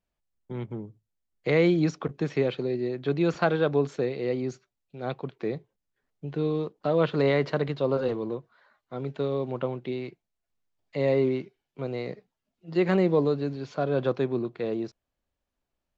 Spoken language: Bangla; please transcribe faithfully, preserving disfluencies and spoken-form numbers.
হম হম। এআই ইউজ করতেছি আসলে, এই যে যদিও স্যারেরা বলছে এআই ইউজ না করতে, কিন্তু তাও আসলে এআই ছাড়া কি চলা যায় বলো? আমি তো মোটামুটি এআই মানে যেখানেই বলো যে যে স্যাররা যতই বলুক এআই ইউজ